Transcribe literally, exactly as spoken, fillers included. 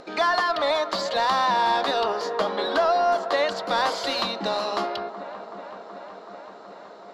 Regálame tus labios, dámelos despacito.